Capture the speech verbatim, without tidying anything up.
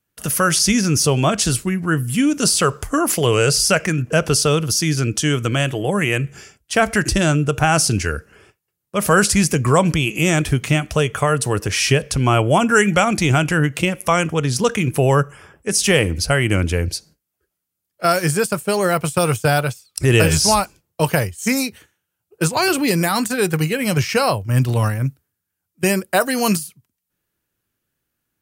the first season so much as we review the superfluous second episode of season two of The Mandalorian, chapter ten, The Passenger. But first, he's the grumpy ant who can't play cards worth of shit to my wandering bounty hunter who can't find what he's looking for. It's James. How are you doing, James? Uh, is this a filler episode of Status? It is. I just want, okay, see, as long as we announce it at the beginning of the show, Mandalorian, then everyone's